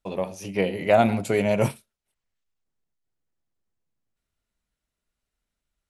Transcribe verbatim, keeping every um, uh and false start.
otros, así que ganan mucho dinero.